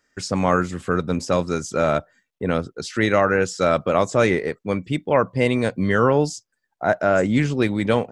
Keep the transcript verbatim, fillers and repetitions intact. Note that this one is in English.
Some artists refer to themselves as, uh, you know, street artists. Uh, but I'll tell you, if, when people are painting murals, uh, uh, usually we don't